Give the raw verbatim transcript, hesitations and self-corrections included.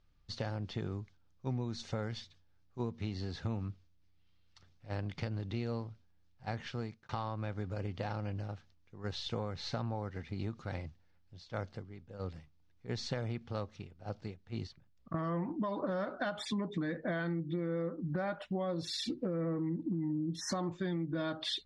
down to who moves first, who appeases whom, and can the deal actually calm everybody down enough to restore some order to Ukraine and start the rebuilding. Here's Serhiy Plokhy about the appeasement. Um, well, uh, absolutely. And uh, that was um, something that